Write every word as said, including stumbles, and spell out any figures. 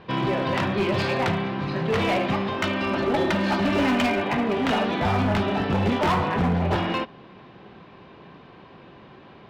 Giờ làm gì đó xảy ra, sao chưa chạy khách mà uống tập chức năng nha, ăn những loại gì đó hơn là cũng có khả năng xảy ra.